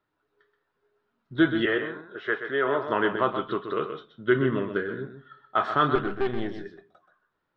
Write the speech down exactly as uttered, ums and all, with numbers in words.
Debienne jette Léonce dans les bras de Tototte, demi-mondaine, afin de le déniaiser.